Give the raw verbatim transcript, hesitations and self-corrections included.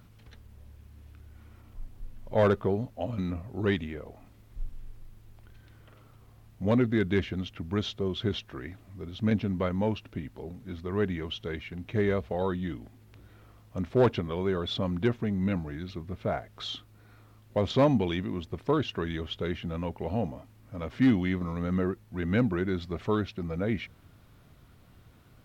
Article on radio. One of the additions to Bristow's history that is mentioned by most people is the radio station K F R U. Unfortunately, there are some differing memories of the facts. While some believe it was the first radio station in Oklahoma, and a few even remember, remember it as the first in the nation.